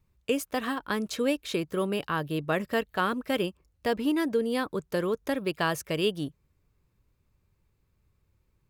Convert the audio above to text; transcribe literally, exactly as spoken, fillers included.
इस तरह अनछुए क्षेत्रों में आगे बढ़कर काम करें तभी न दुनिया उत्तरोत्तर विकास करेगी।